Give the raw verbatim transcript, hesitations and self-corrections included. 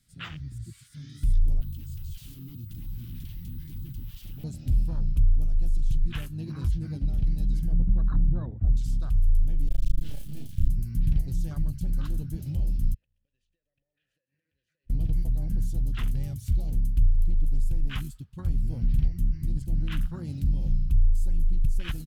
Well, I guess I should be a little bit What's the fault? Well, I guess I should be that nigga that's nigga knocking at this motherfucking bro. I just stop. Maybe I should be that nigga. They say I'm gonna take a little bit more. Motherfucker, I'ma settle the damn skull. The people that say they used to pray for me. Niggas don't really pray anymore. Same people say they